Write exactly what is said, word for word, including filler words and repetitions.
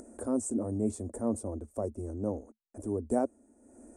constant our nation counts on to fight the unknown, and through adapt